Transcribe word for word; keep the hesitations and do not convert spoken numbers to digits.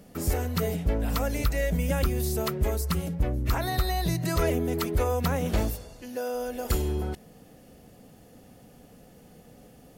Sunday, the holiday, me and you supposed to. Hallelujah, the way make we go, my love, Lolo.